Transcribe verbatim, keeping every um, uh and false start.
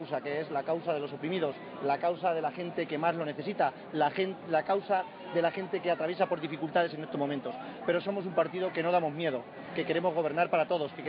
que es la causa de los oprimidos, la causa de la gente que más lo necesita, la, gente, la causa de la gente que atraviesa por dificultades en estos momentos. Pero somos un partido que no damos miedo, que queremos gobernar para todos. Que